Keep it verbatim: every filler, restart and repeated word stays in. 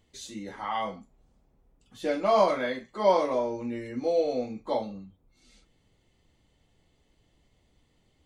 時候，想攞嚟各路女們共